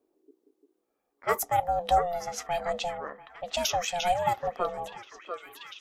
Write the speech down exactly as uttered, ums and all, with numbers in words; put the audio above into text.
Kacper był dumny ze swojego dzieła i cieszył się, że Julek mu pomoże.